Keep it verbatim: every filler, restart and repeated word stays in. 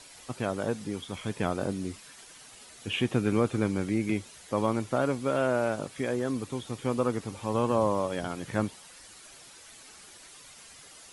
صحتي على قدي وصحتي على قدي. الشتاء دلوقتي لما بيجي، طبعا انت عارف بقى في ايام بتوصل فيها درجة الحرارة يعني خمسة.